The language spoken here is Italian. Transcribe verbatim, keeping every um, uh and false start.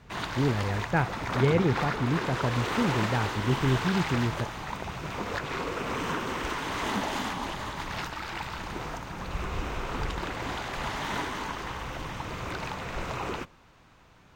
di una realtà. Ieri infatti l'Istat ha diffuso i dati definitivi sugli stati.